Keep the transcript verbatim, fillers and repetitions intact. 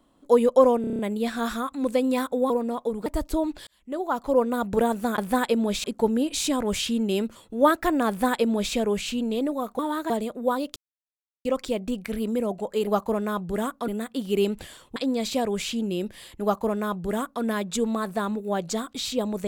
Uyu uronania haha muthenya wa no urugatatu ni gugakorwo na mbura tha tha imwe ikumi cia rucini wa kana tha imwe cia rucini ni gugakorwo wagari wa gikiro kia degree mirongo iri gugakorwo na mbura ona igiri inya cia rucini ni gugakorwo na mbura ona juma tha mugwanja cia muthenya.